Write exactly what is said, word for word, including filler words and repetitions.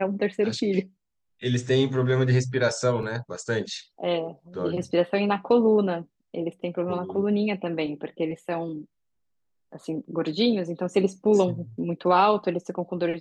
é um terceiro Acho que filho. eles têm problema de respiração, né? Bastante. É, de Dói. respiração e na coluna. Eles têm problema na Coluna. coluninha também, porque eles são, assim, gordinhos, então se eles pulam Sim. muito alto, eles ficam com dor